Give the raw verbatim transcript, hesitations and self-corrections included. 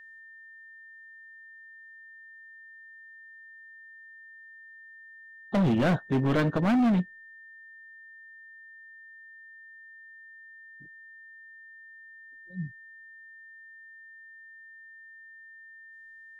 Oh iya, liburan kemana nih?